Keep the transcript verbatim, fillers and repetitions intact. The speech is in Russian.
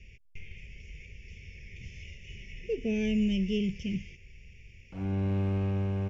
Бываем на гельке.